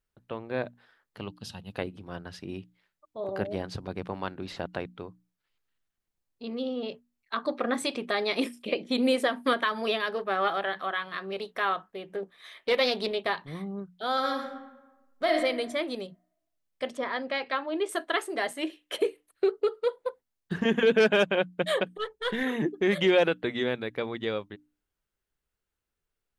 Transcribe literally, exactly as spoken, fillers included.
Atau enggak keluh kesahnya kayak gimana sih Oh, pekerjaan sebagai pemandu wisata itu? ini aku pernah sih ditanyain kayak gini sama tamu yang aku bawa orang orang Amerika waktu itu. Dia tanya gini, Kak, Hmm, eh, bahasa Indonesia gini, kerjaan kayak kamu ini stres nggak sih? Gitu. Gimana tuh gimana kamu jawabnya?